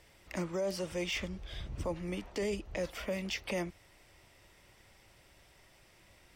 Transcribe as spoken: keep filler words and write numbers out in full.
A reservation for midday at French Camp.